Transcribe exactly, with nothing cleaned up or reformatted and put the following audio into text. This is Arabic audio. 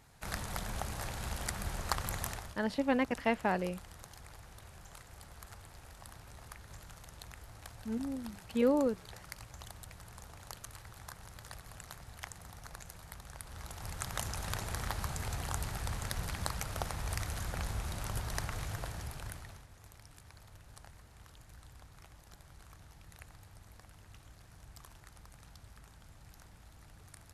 انا شايفه انها كانت خايفه عليه. مم. كيوت.